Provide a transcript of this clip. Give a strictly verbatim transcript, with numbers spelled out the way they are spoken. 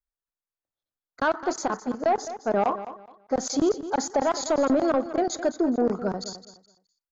Cal que sàpigues, però, que ací estaràs solament el temps que tu vulgues.